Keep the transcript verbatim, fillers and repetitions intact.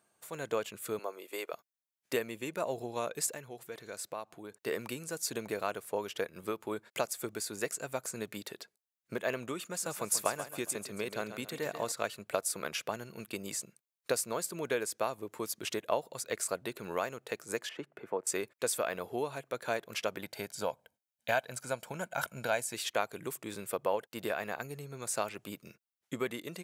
von der deutschen Firma Miweber. Der Miweber Aurora ist ein hochwertiger Spa-Pool, der im Gegensatz zu dem gerade vorgestellten Whirlpool Platz für bis zu sechs Erwachsene bietet. Mit einem Durchmesser von zweihundertvier Zentimetern bietet er ausreichend Platz zum Entspannen und Genießen. Das neueste Modell des Spa-Whirlpools besteht auch aus extra dickem Rhinotech sechs Schicht P V C, das für eine hohe Haltbarkeit und Stabilität sorgt. Er hat insgesamt hundertachtunddreißig starke Luftdüsen verbaut, die dir eine angenehme Massage bieten. Über die